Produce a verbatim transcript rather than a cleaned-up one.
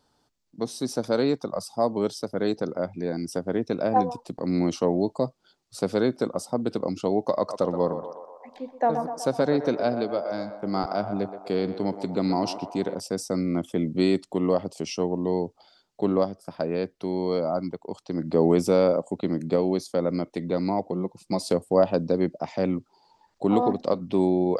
بصي، سفرية الأصحاب غير سفرية الأهل. يعني سفرية الأهل دي طبعا. بتبقى مشوقة، وسفرية الأصحاب بتبقى مشوقة أكتر برضه. اكيد سف- طبعا. سفرية الأهل بقى أنت مع أهلك، أنتوا ما بتتجمعوش كتير أساسا في البيت، كل واحد في شغله، كل واحد في حياته. عندك أخت متجوزة، أخوك متجوز، فلما بتتجمعوا كلكم في مصيف واحد ده بيبقى حلو. كلكم اه. بتقضوا